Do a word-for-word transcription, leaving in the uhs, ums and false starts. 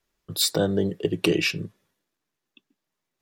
Outstanding education.